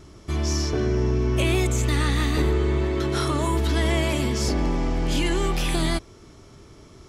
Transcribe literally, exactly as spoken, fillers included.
It's not hopeless. You can